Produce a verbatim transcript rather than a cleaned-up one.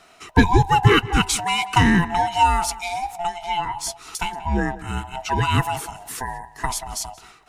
But we'll be back next weekend, New Year's Eve, New Year's. Stay warm and enjoy everything for Christmas.